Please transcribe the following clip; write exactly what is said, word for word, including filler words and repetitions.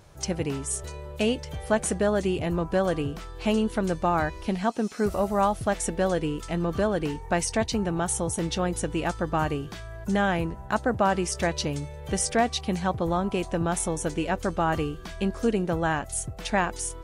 activities. eight. Flexibility and mobility. Hanging from the bar can help improve overall flexibility and mobility by stretching the muscles and joints of the upper body. nine. Upper body stretching. The stretch can help elongate the muscles of the upper body, including the lats, traps,